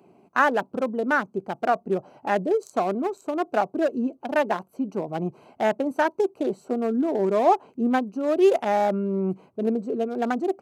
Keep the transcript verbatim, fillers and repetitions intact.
alla problematica proprio eh, del sonno sono proprio i ragazzi giovani. Eh, pensate che sono loro i maggiori, ehm, la maggiore